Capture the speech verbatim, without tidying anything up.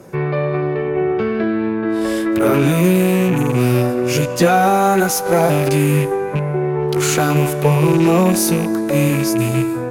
Проминуло життя насправді, душа мов полум'я пісні.